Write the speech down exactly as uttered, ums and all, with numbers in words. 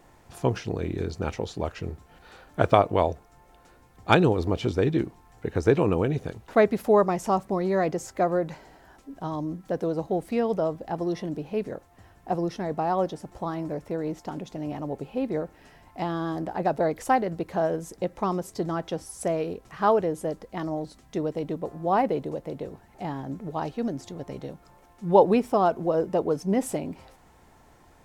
functionally is natural selection. I thought, well, I know as much as they do because they don't know anything. Right before my sophomore year, I discovered um, that there was a whole field of evolution and behavior, evolutionary biologists applying their theories to understanding animal behavior. And I got very excited because it promised to not just say how it is that animals do what they do, but why they do what they do and why humans do what they do. What we thought was, that was missing